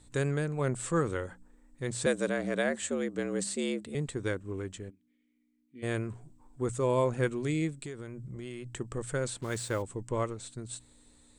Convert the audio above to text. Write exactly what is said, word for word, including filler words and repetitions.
Then men went further and said that I had actually been received into that religion, and withal had leave given me to profess myself a Protestant.